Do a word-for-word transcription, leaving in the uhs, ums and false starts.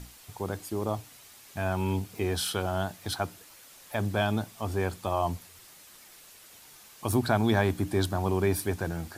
a korrekcióra, és, és hát ebben azért a, az ukrán újjáépítésben való részvételünk,